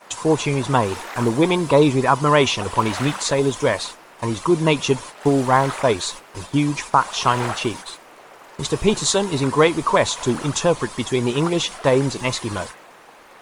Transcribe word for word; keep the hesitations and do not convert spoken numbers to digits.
fortune is made, and the women gaze with admiration upon his neat sailor's dress, and his good-natured, full, round face, and huge, fat, shining cheeks. Mister Peterson is in great request to interpret between the English, Danes, and Eskimo.